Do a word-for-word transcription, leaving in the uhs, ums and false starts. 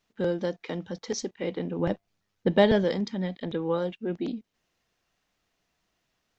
people that can participate in the web, the better the internet and the world will be.